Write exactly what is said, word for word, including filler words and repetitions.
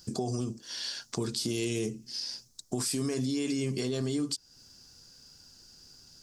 ficou ruim, porque o filme ali, ele, ele é meio que